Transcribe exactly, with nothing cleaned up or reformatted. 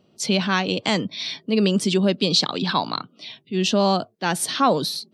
C H A N 那个名词就会变小一号嘛。比如说 das Haus